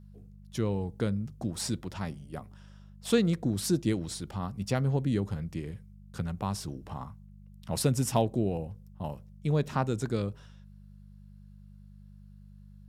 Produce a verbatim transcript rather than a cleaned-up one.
就跟股市不太一样。所以你股市跌 百分之五十， 你加密货币有可能跌可能 百分之八十五， 好，甚至超过哦，因为它的这个